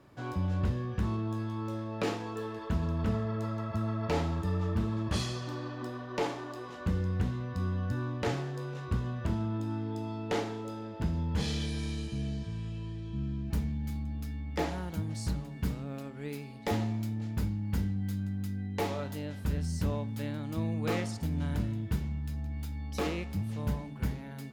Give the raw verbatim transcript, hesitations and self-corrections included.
If it's all been a waste tonight, taken for